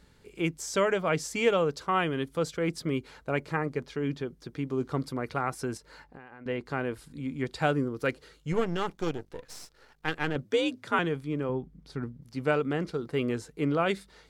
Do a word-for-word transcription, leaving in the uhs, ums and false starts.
It's sort of, I see it all the time, and it frustrates me that I can't get through to, to people who come to my classes, and they kind of, you, you're telling them, it's like, you are not good at this. And, and a big kind of, you know, sort of developmental thing is, in life,